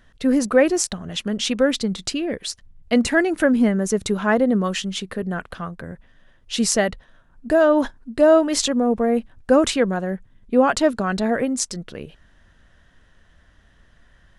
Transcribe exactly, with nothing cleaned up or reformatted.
To his great astonishment, she burst into tears, and turning from him as if to hide an emotion she could not conquer, she said, "Go, go, Mister Mowbray, go to your mother. You ought to have gone to her instantly."